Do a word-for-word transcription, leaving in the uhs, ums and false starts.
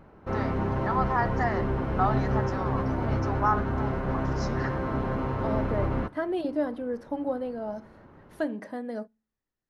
对，然后他在牢里，他就后面就挖了个洞跑出去了。哦，对，他那一段就是通过那个粪坑那个